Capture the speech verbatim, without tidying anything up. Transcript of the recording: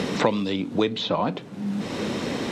from the website